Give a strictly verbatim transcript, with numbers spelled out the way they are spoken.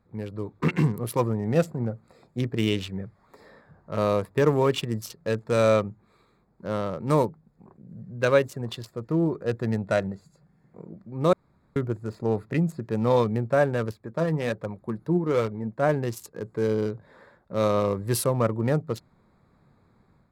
между условными местными и приезжими. В первую очередь это, ну, давайте на чистоту, это ментальность. Многие любят это слово в принципе, но ментальное воспитание, там, культура, ментальность — это весомый аргумент,